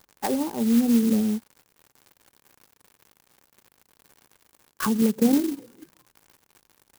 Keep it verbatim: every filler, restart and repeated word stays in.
سألها او من الحبل كامل.